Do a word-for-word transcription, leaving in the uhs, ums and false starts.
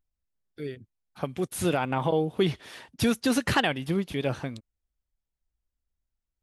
对，很不自然，然后会就就是看了你就会觉得很